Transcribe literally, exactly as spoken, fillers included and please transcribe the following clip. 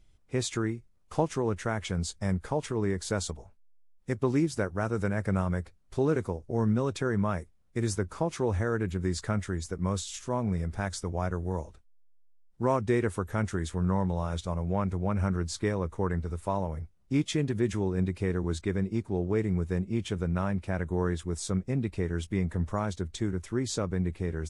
history, cultural attractions, and culturally accessible. It believes that rather than economic, political, or military might, it is the cultural heritage of these countries that most strongly impacts the wider world. Raw data for countries were normalized on a one to one hundred scale according to the following. Each individual indicator was given equal weighting within each of the nine categories, with some indicators being comprised of two to three sub-indicators